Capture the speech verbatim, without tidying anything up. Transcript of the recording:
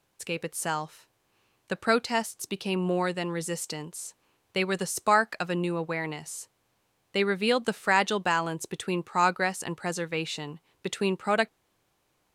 landscape itself. The protests became more than resistance. They were the spark of a new awareness. They revealed the fragile balance between progress and preservation, between product